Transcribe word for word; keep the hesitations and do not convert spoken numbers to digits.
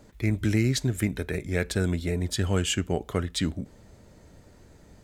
Det er en blæsende vinterdag, jeg er taget med Janni til Høje Søborg Kollektivhus.